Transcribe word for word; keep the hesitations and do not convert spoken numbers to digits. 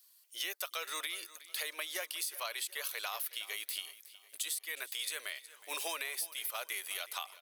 یہ تقرری تیمیہ کی سفارش کے خلاف کی گئی تھی، جس کے نتیجے میں انہوں نے استعفیٰ دے دیا تھا۔